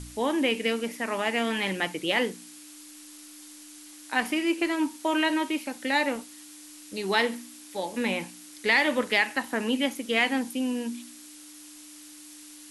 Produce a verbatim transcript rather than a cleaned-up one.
Responde, creo que se robaron el material. Así dijeron por las noticias, claro. Igual fome. Claro, porque hartas familias se quedaron sin